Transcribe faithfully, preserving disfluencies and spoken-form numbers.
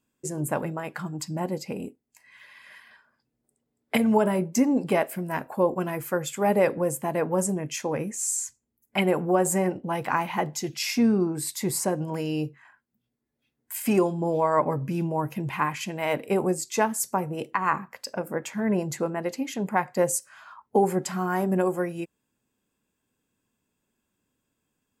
reasons that we might come to meditate. And what I didn't get from that quote when I first read it was that it wasn't a choice. And it wasn't like I had to choose to suddenly feel more or be more compassionate. It was just by the act of returning to a meditation practice over time and over years.